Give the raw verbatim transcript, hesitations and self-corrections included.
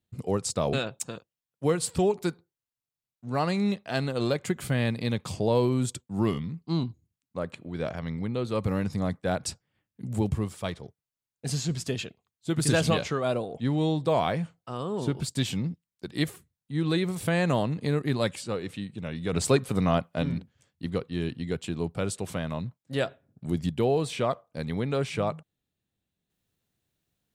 or it's Star Wars, where it's thought that running an electric fan in a closed room, mm. like without having windows open or anything like that, will prove fatal. It's a superstition. Superstition. That's not yeah. true at all. You will die. Oh. Superstition that if you leave a fan on, in, a, in like so, if you you know you go to sleep for the night and mm. you've got your you got your little pedestal fan on, yeah, with your doors shut and your windows shut,